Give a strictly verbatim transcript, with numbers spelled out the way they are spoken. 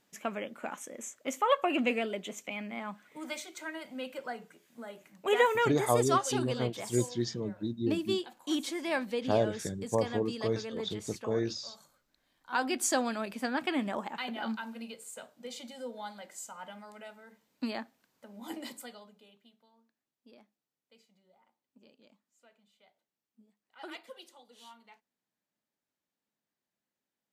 It's covered in crosses. Is Fall Out Boy a big religious fan now? Oh, they should turn it, make it like, like... We don't know, this is also religious. Maybe each of their videos is gonna be like a religious story. I'll get so annoyed because I'm not gonna know half of them. I know, I'm gonna get so... They should do the one like Sodom or whatever. Yeah. The one that's like all the gay people. Yeah. They should do that. Yeah, yeah. So I can ship. Yeah. I, okay. I could be totally wrong. That